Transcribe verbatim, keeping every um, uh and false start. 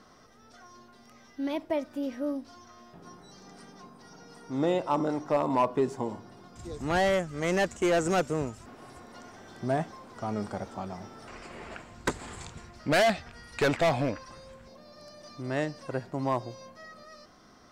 मैं पढ़ती हूँ। मैं अमन का मुहाफिज हूँ। मैं मेहनत की अजमत हूँ। मैं कानून का रखवाला हूँ। मैं खेलता हूँ। मैं रहनुमा हूँ।